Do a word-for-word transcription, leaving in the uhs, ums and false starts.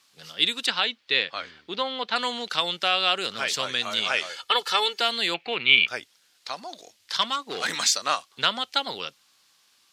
入り口入って、はい、うどんを頼むカウンターがあるよね、はい、正面に、はいはいはい、あのカウンターの横に、はい、卵卵ありましたな。生卵だ。